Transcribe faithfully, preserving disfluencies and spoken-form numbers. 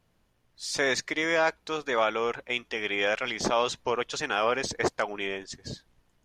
Se describe actos de valor e integridad realizados por ocho senadores estadounidenses.